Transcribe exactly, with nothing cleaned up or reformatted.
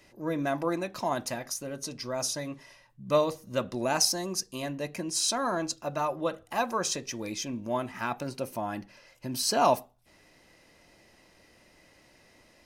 remembering the context that it's addressing both the blessings and the concerns about whatever situation one happens to find himself.